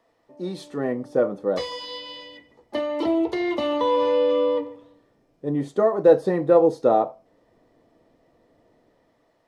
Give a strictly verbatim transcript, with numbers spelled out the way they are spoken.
E string, seventh fret. Then you start with that same double stop,